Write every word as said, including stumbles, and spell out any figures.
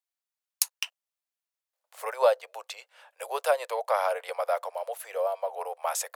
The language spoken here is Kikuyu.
Bũrũri wa Djibouti nĩguo ũtanyĩtwo gũkaharĩria mathako ma mũbira wa magũrũ ma